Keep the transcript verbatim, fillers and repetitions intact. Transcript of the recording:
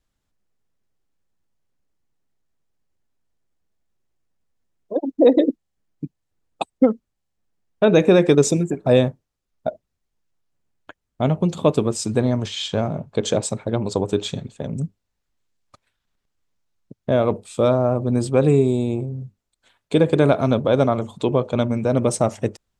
لا ده كده كده سنة الحياة. انا كنت خاطب بس الدنيا مش كانتش احسن حاجة، ما ظبطتش يعني، فاهمني. يا رب. فبالنسبة لي كده كده لا، انا بعيدا عن الخطوبة كان من ده انا بسعى في حتة